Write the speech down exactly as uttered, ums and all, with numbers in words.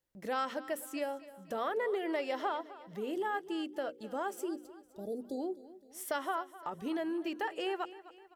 ग्राहकस्य दाननिर्णयः वेलातीत इवासीत्, परन्तु सः अभिनन्दित एव।